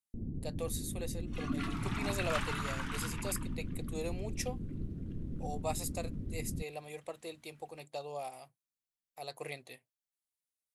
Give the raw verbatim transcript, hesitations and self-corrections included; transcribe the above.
catorce suele ser el promedio. ¿Qué opinas de la batería? ¿Necesitas que te que te dure mucho o vas a estar este, la mayor parte del tiempo conectado a, a la corriente?